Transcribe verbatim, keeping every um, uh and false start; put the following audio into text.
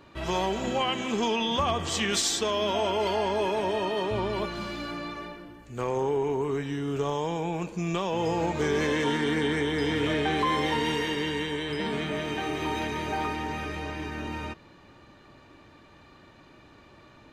The one who loves you so. No, you don't know me.